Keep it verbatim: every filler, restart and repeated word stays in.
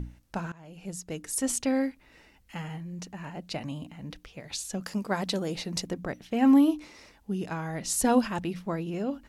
by his big sister and uh, Jenny and Pierce. So congratulations to the Britt family. We are so happy for you.